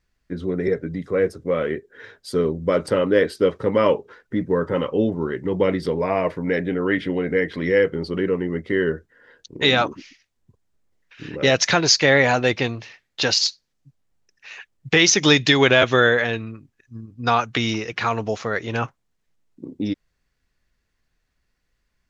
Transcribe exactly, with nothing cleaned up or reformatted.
is when they have to declassify it. So by the time that stuff come out, people are kind of over it. Nobody's alive from that generation when it actually happened, so they don't even care. Yeah. Like, yeah, it's kind of scary how they can just basically do whatever and not be accountable for it, you know? Yeah.